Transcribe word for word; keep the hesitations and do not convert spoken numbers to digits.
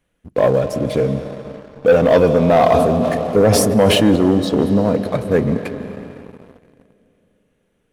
but I wear to the gym. But then other than that, I think the rest of my shoes are all sort of Nike, I think.